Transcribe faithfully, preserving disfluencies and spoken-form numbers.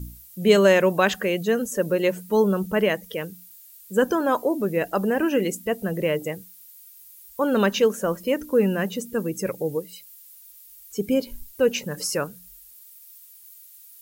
Белая рубашка и джинсы были в полном порядке, зато на обуви обнаружились пятна грязи. Он намочил салфетку и начисто вытер обувь. Теперь точно все.